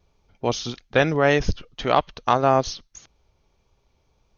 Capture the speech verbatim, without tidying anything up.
was then raised to Abd Allah's